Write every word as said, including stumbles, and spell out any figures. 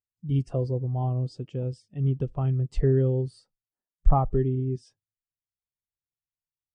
details of the model, such as any defined materials, properties,